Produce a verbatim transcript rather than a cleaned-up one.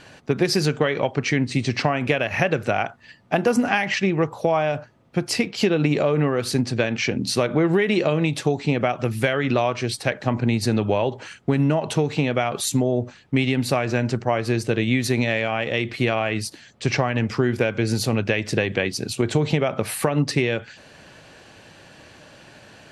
that this is a great opportunity to try and get ahead of that and doesn't actually require particularly onerous interventions. Like, we're really only talking about the very largest tech companies in the world. We're not talking about small, medium-sized enterprises that are using A I, A P Is to try and improve their business on a day-to-day basis. We're talking about the frontier